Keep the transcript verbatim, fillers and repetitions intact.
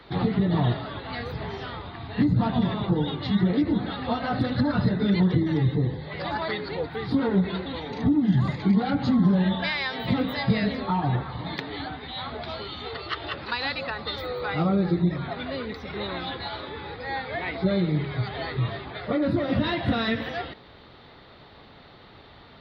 Take them out. This party is for children. Even under twenty-one said don't even be here for. So please, if you have children, take them out. My daddy can testify. How is it? Okay, so it's night time.